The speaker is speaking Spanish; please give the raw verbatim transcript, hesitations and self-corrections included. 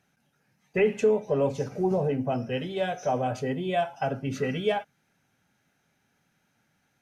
Techo con los escudos de infantería, caballería, artillería